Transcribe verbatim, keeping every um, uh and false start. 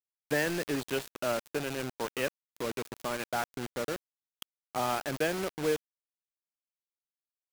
then is just a synonym for if, so I just assign it back to each other. Uh, and then with